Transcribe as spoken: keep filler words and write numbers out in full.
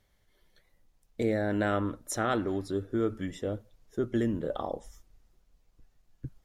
Er nahm zahllose Hörbücher für Blinde auf.